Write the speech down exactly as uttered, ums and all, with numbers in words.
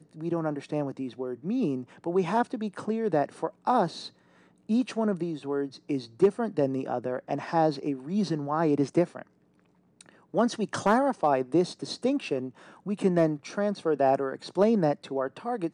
we don't understand what these words mean, but we have to be clear that for us, each one of these words is different than the other and has a reason why it is different. Once we clarify this distinction, we can then transfer that or explain that to our target